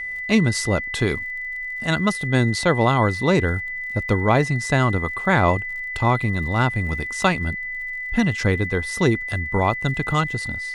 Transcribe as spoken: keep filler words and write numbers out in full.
Amos slept too, and it must have been several hours later that the rising sound of a crowd, talking and laughing with excitement, penetrated their sleep and brought them to consciousness.